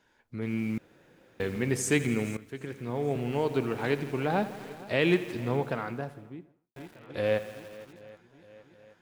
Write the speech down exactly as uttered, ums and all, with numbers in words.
من من السجن ومن فكره ان هو مناضل والحاجات دي كلها، قالت ان هو كان عندها في البيت آه